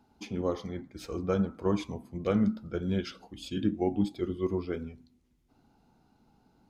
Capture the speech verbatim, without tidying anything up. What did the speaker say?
очень важны для создания прочного фундамента дальнейших усилий в области разоружения.